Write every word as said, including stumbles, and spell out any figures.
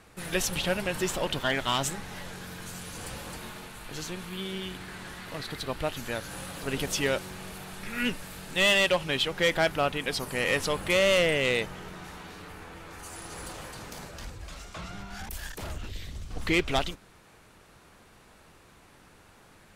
lässt mich dann in das nächste Auto reinrasen. Das ist irgendwie... Oh, das könnte sogar Platin werden. Soll ich jetzt hier... Nee, nee, doch nicht. Okay, kein Platin. Ist okay. Ist okay. Okay, Platin...